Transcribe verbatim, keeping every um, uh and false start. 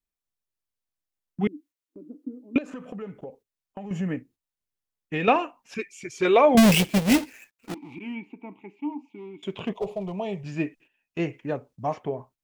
Oui, c'est-à-dire qu'on laisse le problème, quoi, en résumé. Et là, c'est c'est- c'est là où je t'ai dit, j'ai eu cette impression, ce, ce truc au fond de moi, il disait, hé, regarde, barre-toi.